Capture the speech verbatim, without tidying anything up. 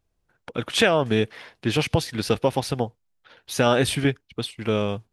Elle coûte cher, hein, mais les gens, je pense qu'ils le savent pas forcément. C'est un S U V. Je sais pas si tu l'as.